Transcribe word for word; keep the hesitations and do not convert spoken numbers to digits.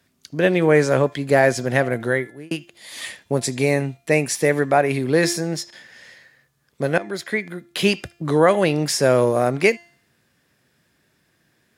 But anyways, I hope you guys have been having a great week. Once again, thanks to everybody who listens. My numbers keep, keep growing, so I'm getting...